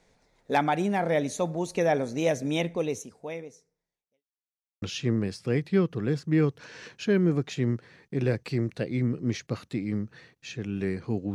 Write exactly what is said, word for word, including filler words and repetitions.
La Marina realizó búsqueda los días miércoles y jueves. נשים סטרייטיות או לסביות שמבקשים להקים תאים משפחתיים של הורות.